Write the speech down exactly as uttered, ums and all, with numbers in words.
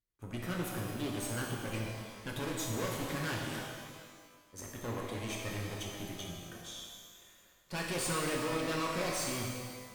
publicado w Kandylu do Senatu pewien notoryczny Łotr i Kanadia. Zapytał o kiedyś pewien dociekliwy dziennikarz. Takie są reguły demokracji.